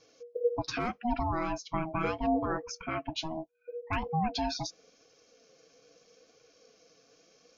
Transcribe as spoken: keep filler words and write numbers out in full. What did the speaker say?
Attack utilized by Bag and Box Packaging greatly reduces